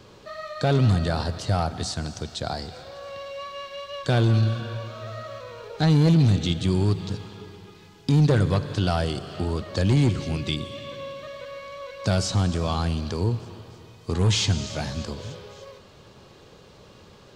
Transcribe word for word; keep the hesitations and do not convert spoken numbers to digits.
कलम जा हथियार ॾिसण थो चाहे। कलम ऐं इल्म जी जोत ईंदड़ वक्त लाइ उहो दलील हूंदी त असांजो आईंदो रोशन रहंदो।